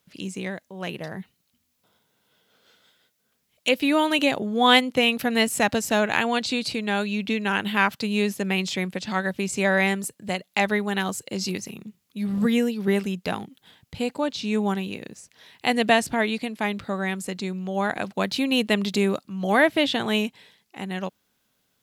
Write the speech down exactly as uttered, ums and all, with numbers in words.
easier later. If you only get one thing from this episode, I want you to know you do not have to use the mainstream photography C R Ms that everyone else is using. You really, really don't. Pick what you want to use. And the best part, you can find programs that do more of what you need them to do more efficiently, and it'll